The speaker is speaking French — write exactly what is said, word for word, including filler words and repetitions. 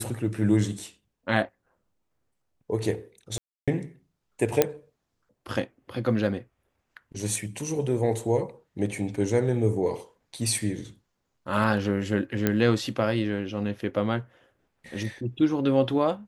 truc le plus logique. Ouais, Ok. J'en ai une. T'es prêt? prêt, prêt comme jamais. Je suis toujours devant toi, mais tu ne peux jamais me voir. Qui suis-je? Ah, je, je, je l'ai aussi pareil, je- j'en ai fait pas mal. Je suis toujours devant toi.